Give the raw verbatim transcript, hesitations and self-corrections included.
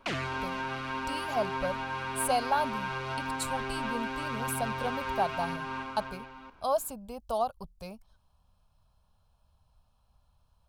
T helper ਸੈੱਲਾਂ ਦੀ ਇੱਕ ਛੋਟੀ ਗਿਣਤੀ ਨੂੰ ਸੰਕ੍ਰਮਿਤ ਕਰਦਾ ਹੈ ਅਤੇ ਅਸਿੱਧੇ ਤੌਰ ਉੱਤੇ